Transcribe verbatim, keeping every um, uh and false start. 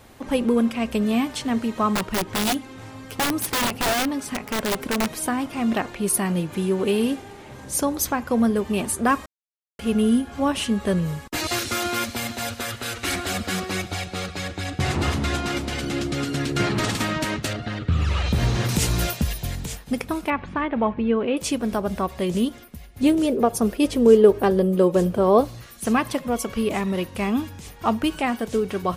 hai mươi bốn khai cả nhá năm pi pom một hai piខ្ញុំស្វាគមន៍នឹងសហការីក្រុមផ្សាយខេមរៈភាសានៃ วี โอ เอ សូមស្វាគមន៍លោកអ្នកស្ដាប់ទីនេះ Washingtonនៅក្នុងការផ្សាយរបស់ วี โอ เอ ជាបន្តបន្តទៅនេះយើងមានបទសម្ភាសន៍ជាមួយលោក Alan Lowenthal សមាជិករដ្ឋសភាអាមេរិកអំពីការទទួលរបស់